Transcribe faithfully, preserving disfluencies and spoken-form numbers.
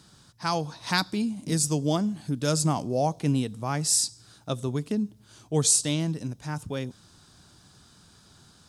How happy is the one who does not walk in the advice of the wicked, or stand in the pathway